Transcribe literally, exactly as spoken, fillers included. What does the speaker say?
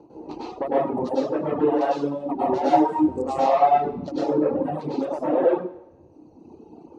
Cuando